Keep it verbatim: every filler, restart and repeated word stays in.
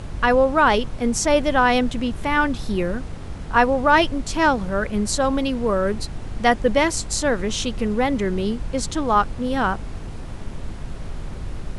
I will write and say that I am to be found here. I will write and tell her in so many words that the best service she can render me is to lock me up.